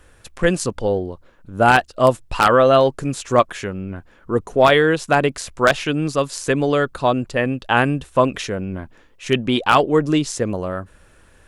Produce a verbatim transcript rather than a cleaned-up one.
principle, that of parallel construction, requires that expressions of similar content and function should be outwardly similar.